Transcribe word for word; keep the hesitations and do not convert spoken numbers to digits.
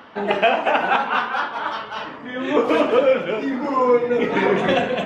Dibunuh. Dibunuh.